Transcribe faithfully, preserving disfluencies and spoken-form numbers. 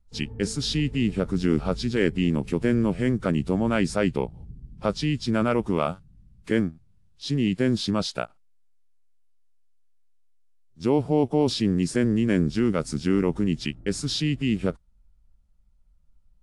エスシーピーひゃくじゅうはちジェーピー の拠点の変化に伴いサイトはちいちななろくは、県、市に移転しました。情報更新にせんにねんじゅうがつじゅうろくにち、エスシーピーひゃく